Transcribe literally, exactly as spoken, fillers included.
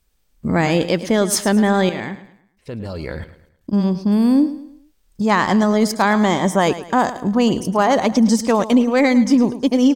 Right. It, it feels, feels familiar. Familiar. Mm-hmm. Yeah. And the loose garment is like, uh, wait, what? I can just go anywhere and do anything.